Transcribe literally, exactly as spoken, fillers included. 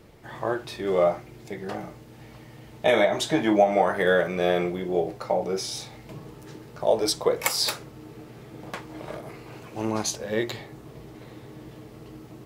hard to uh, figure out. Anyway, I'm just going to do one more here, and then we will call this call this quits. Uh, one last egg.